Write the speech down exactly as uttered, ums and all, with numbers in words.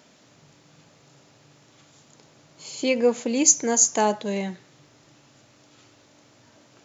фигов лист на статуе